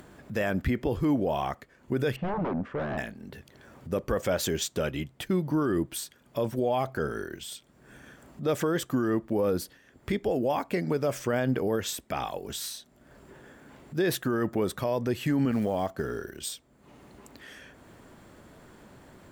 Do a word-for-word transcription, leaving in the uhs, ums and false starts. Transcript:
than people who walk with a human friend. The professor studied two groups of walkers. The first group was people walking with a friend or spouse. This group was called the human walkers.